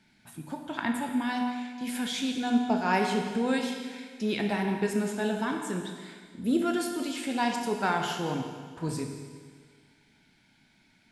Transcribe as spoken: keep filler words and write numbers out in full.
Guck doch einfach mal die verschiedenen Bereiche durch, die in deinem Business relevant sind. Wie würdest du dich vielleicht sogar schon positionieren?